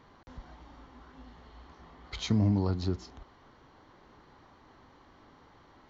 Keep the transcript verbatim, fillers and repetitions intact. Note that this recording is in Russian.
почему молодец